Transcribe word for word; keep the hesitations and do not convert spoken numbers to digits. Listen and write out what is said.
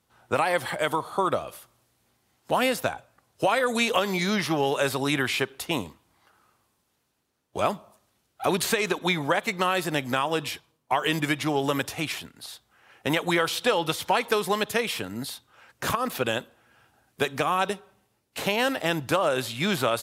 that I have ever heard of. Why is that? Why are we unusual as a leadership team? Well, I would say that we recognize and acknowledge our individual limitations, and yet we are still, despite those limitations, confident that God can and does use us